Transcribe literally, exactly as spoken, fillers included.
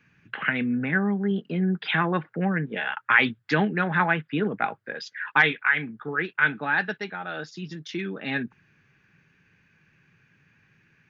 primarily in California. I don't know how I feel about this. I, I'm great. I'm glad that they got a season two, and